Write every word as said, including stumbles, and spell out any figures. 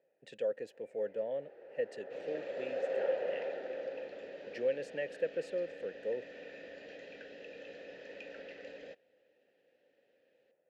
To Darkest Before Dawn, head to cold waves dot net. Join us next episode for Ghost